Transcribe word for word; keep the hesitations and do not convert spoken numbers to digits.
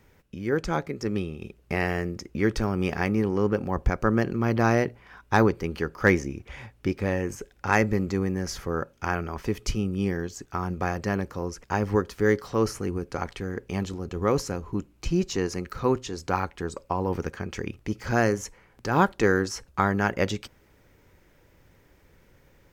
You're talking to me and you're telling me I need a little bit more peppermint in my diet, I would think you're crazy, because I've been doing this for, I don't know, fifteen years on bioidenticals. I've worked very closely with Doctor Angela DeRosa, who teaches and coaches doctors all over the country, because doctors are not educated.